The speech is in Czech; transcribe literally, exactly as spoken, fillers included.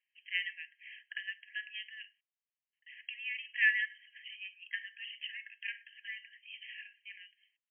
trénovat. Ale podle mě to skvělý právě na to soustředění a na to, že člověk opravdu to zná prostě hrozně moc.